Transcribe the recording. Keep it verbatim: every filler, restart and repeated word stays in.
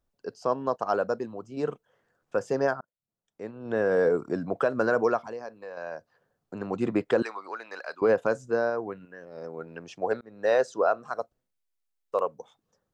اتصنت على باب المدير، فسمع ان المكالمه اللي انا بقول لك عليها ان ان المدير بيتكلم وبيقول ان الادويه فاسده وان وان مش مهم الناس واهم حاجه التربح.